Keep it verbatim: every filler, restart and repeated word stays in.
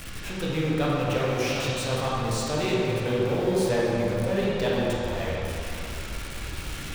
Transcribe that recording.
Should the new Governor General shut himself up in his study and give no balls, there will be the very devil to pay.